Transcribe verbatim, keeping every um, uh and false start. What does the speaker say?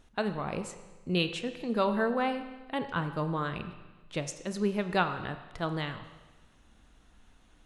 Otherwise, nature can go her way and I go mine, just as we have gone up till now.